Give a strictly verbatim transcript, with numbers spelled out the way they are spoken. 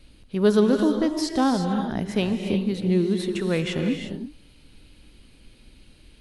He was a little bit stunned, I think, in his new situation.